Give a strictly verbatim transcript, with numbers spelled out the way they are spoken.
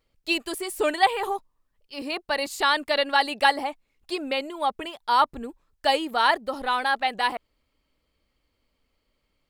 ਕੀ ਤੁਸੀਂ ਸੁਣ ਰਹੇ ਹੋ? ਇਹ ਪਰੇਸ਼ਾਨ ਕਰਨ ਵਾਲੀ ਗੱਲ ਹੈ ਕੀ ਮੈਨੂੰ ਆਪਣੇ ਆਪ ਨੂੰ ਕਈ ਵਾਰ ਦੁਹਰਾਉਣਾ ਪੈਂਦਾ ਹੈ।